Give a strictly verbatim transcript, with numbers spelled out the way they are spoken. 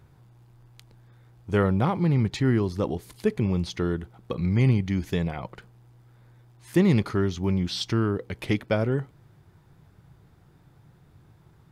There are not many materials that will thicken when stirred, but many do thin out. Thinning occurs when you stir a cake batter,